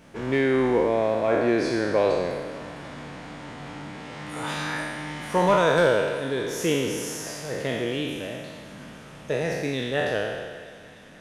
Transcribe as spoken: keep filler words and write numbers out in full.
new uh, ideas here in Bosnia? From what I heard, and it seems, I can't believe that, there has been a letter